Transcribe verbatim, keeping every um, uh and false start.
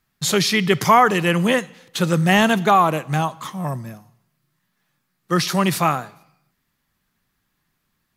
So she departed and went to the man of God at Mount Carmel. Verse twenty-five.